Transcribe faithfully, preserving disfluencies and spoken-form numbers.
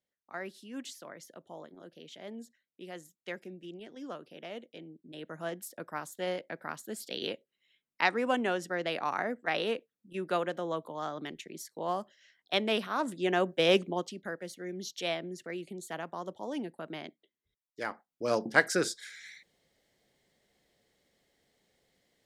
are a huge source of polling locations because they're conveniently located in neighborhoods across the across the state. Everyone knows where they are, right? You go to the local elementary school and they have, you know, big multi-purpose rooms, gyms where you can set up all the polling equipment. Yeah. Well, Texas